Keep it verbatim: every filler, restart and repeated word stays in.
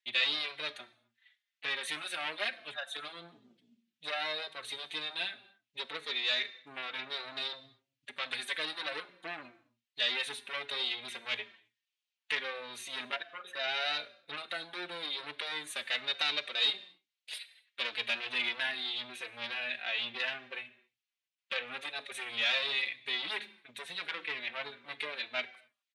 ir ahí un rato. Pero si uno se va a ahogar, o sea, si uno ya de por sí no tiene nada, yo preferiría morirme de una, cuando se está cayendo el avión, ¡pum! Y ahí eso explota y uno se muere. Pero si el barco está no tan duro y uno puede sacar una tabla por ahí, pero que tal no llegue nadie y uno se muera ahí de hambre, pero uno tiene la posibilidad de, de vivir. Entonces yo creo que mejor me quedo en el barco.